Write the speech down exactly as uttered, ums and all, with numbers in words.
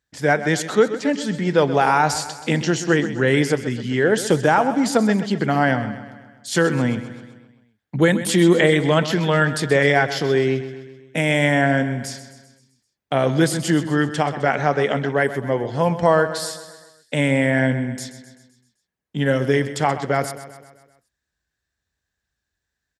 that this could potentially be the last interest rate raise of the year. So that will be something to keep an eye on, certainly. Went to a lunch and learn today, actually, and uh, listened to a group talk about how they underwrite for mobile home parks. And, you know, they've talked about